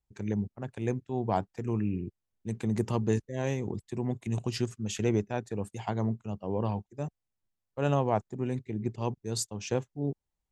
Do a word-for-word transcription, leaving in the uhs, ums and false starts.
اكلمه. فانا كلمته وبعت له اللينك الجيت هاب بتاعي، وقلت له ممكن يخش يشوف المشاريع بتاعتي لو في حاجه ممكن اطورها وكده. فانا لما بعت له لينك الجيت هاب يا اسطى وشافه،